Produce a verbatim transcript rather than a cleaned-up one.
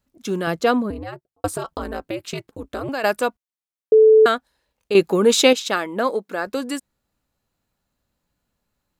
जूनाच्या म्हयन्यांत असो अनपेक्षीत उटंगराचो एकुणशे श्याण्णव उपरांतूच दिस